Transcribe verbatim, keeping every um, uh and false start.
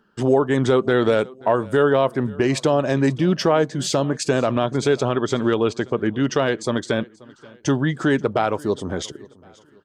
war games out there that are very often based on, and they do try to some extent, I'm not going to say it's one hundred percent realistic, but they do try at some extent to recreate the battlefields from history.